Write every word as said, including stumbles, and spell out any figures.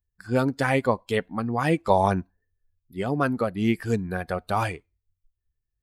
เคืองใจก็เก็บมันไว้ก่อนเดี๋ยวมันก็ดีขึ้นนะเจ้าจ้อย